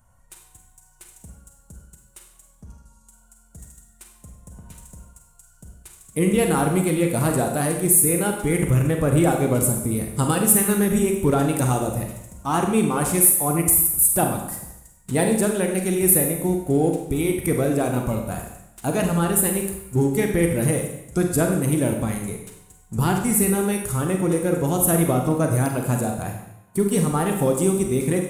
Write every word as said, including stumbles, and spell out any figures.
Indian army के लिए कहा जाता है कि सेना पेट भरने पर ही आगे बढ़ सकती है। हमारी सेना में भी एक पुरानी कहावत है, army marches on it's stomach, यानी जंग लड़ने के लिए सैनिकों को पेट के बल जाना पड़ता है। अगर हमारे सैनिक भूखे पेट रहे तो जंग नहीं लड़ पाएंगे। भारतीय सेना में खाने को लेकर बहुत सारी बातों का ध्यान रखा जाता है, क्योंकि हमारे फौजियों की देखरेख